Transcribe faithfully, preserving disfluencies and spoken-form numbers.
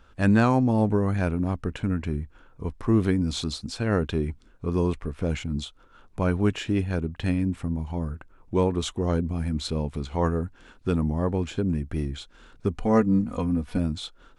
And now Marlborough had an opportunity of proving the sincerity of those professions by which he had obtained from a heart, well described by himself as harder than a marble chimney-piece, the pardon of an offense